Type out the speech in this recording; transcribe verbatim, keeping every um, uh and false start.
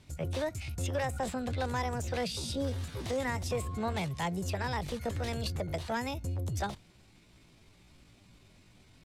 respectivă. Sigur, asta se întâmplă în mare măsură și în acest moment. Adițional ar fi că punem niște betoane sau